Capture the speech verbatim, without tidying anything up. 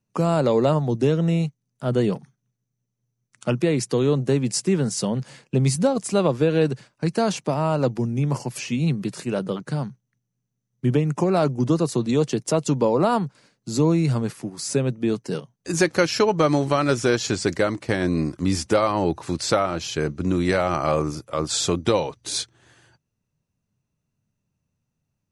לעולם המודרני עד היום. על פי ההיסטוריון דיוויד סטיבנסון, למסדר צלב הוורד הייתה השפעה על הבונים החופשיים בתחילת דרכם. מבין כל האגודות הסודיות שצצו בעולם, זוהי המפורסמת ביותר. זה קשור במובן הזה שזה גם כן מסדר או קבוצה שבנויה על, על סודות.